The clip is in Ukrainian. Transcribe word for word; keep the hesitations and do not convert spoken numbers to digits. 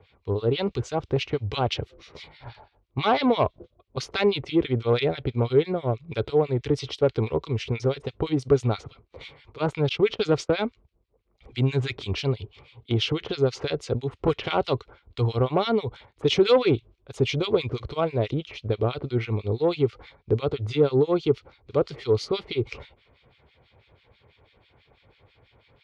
Валеріан писав те, що бачив. Маємо останній твір від Валеріана Підмогильного, датований тридцять четвертим роком, що називається «Повість без назви». Власне, швидше за все, він не закінчений. І швидше за все, це був початок того роману. Це чудовий, це чудова інтелектуальна річ, де багато дуже монологів, де багато діалогів, де багато філософії.